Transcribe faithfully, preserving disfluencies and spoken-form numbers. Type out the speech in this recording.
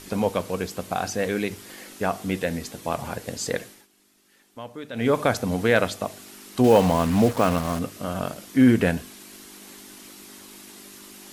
Mokapodista pääsee yli ja miten niistä parhaiten selviää. Mä oon pyytänyt jokaista mun vierasta tuomaan mukanaan yhden